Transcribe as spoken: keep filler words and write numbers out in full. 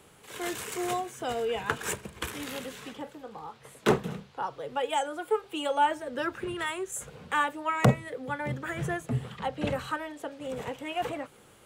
for school. So yeah, these will just be kept in the box. Probably. But yeah, those are from Fiola's. They're pretty nice. Uh, if you want to want to read the prices, I paid one hundred seventeen. I think I paid a